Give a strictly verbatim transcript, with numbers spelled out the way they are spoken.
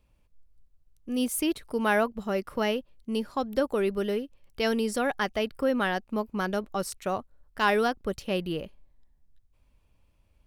নিশীথ কুমাৰক ভয় খুৱাই নিঃশব্দ কৰিবলৈ তেওঁ নিজৰ আটাইতকৈ মাৰাত্মক মানৱ অস্ত্ৰ কাৰুৱাক পঠিয়াই দিয়ে।